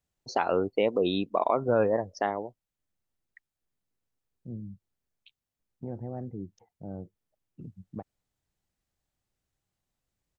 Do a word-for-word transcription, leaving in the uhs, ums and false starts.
sợ sẽ bị bỏ rơi ở đằng sau á. Ừ. Nhưng mà theo anh thì ờ, bạn